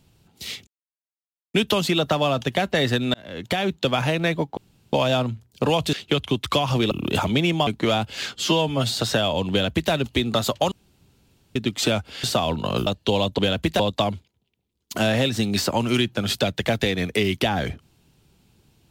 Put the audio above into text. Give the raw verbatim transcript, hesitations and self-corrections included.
Nyt on sillä tavalla, että käteisen käyttö vähenee koko ajan. Ruotsissa jotkut kahvilla ihan minimaalikyä. Suomessa se on vielä pitänyt pintansa. On yrityksiä, on tuolla vielä pitää. Helsingissä on yrittänyt sitä, että käteinen ei käy.